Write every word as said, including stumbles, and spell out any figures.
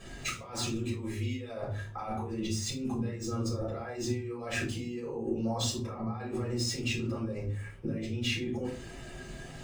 passos do que eu via há coisa de cinco, dez anos atrás, e eu acho que o nosso trabalho vai nesse sentido também, da gente